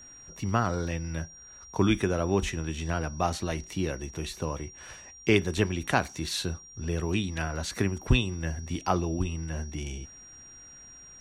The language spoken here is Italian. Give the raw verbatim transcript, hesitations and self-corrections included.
Tim Allen, colui che dà la voce in originale a Buzz Lightyear di Toy Story, e da Jamie Lee Curtis, l'eroina, la Scream Queen di Halloween di